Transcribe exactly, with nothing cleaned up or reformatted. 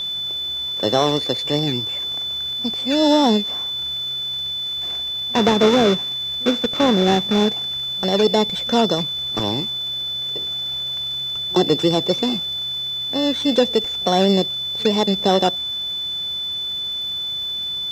But all so strange. It sure was. Oh, by the way, Lisa called me last night on our way back to Chicago. Oh? What did she have to say? Uh, she just explained that she hadn't felt up